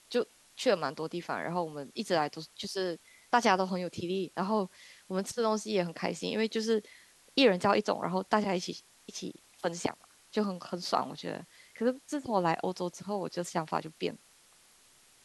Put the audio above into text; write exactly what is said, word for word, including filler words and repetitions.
就去了蛮多地方，然后我们一直来都就是大家都很有体力，然后我们吃东西也很开心，因为就是一人叫一种，然后大家一起一起分享嘛，就很很爽，我觉得。可是自从我来欧洲之后，我就想法就变了。